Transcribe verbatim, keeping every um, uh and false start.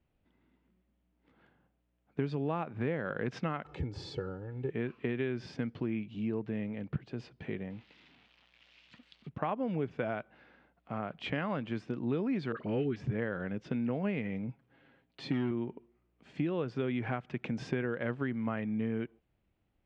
There's a lot there. It's not concerned. It, it is simply yielding and participating. The problem with that uh, challenge is that lilies are always there, and it's annoying to feel as though you have to consider every minute